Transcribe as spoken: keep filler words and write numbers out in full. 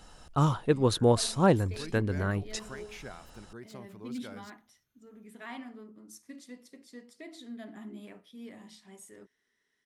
Ah, it was more silent than the night. Crankshaft and a great song Äh, for bin those ich guys. Markt. So, du gehst rein und, und, und switch, switch, switch, switch, switch und dann, ah nee, okay, ah, scheiße.